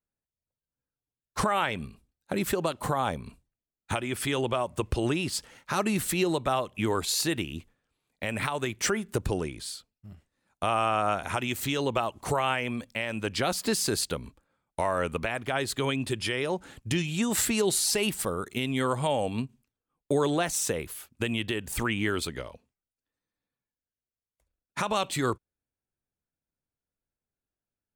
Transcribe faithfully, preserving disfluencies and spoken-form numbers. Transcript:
Crime. How do you feel about crime? How do you feel about the police? How do you feel about your city and how they treat the police? Uh, how do you feel about crime and the justice system? Are the bad guys going to jail? Do you feel safer in your home or less safe than you did three years ago? How about your